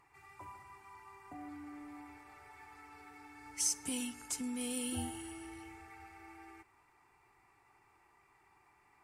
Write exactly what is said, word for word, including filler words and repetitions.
Speak to me.